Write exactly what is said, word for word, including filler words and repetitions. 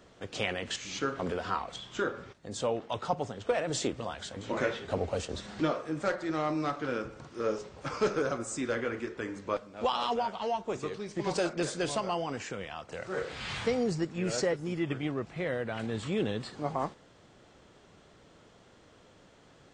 mechanics sure. come to the house. Sure. And so a couple things. Go ahead, have a seat. Relax. I just okay. A couple questions. No, in fact, you know, I'm not going to uh, have a seat. I got to get things buttoned up. Well, I'll walk, I'll walk with so you please because there's, there's, there's something I want to show you out there. Great. Things that you yeah, said needed to be repaired on this unit. Uh huh.